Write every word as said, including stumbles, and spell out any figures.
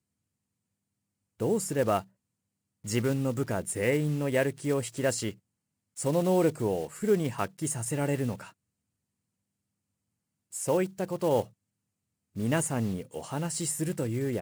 どうすれば自分の部下全員のやる気を引き出し、その能力をフルに発揮させられるのか。そういったことを皆さんにお話しするという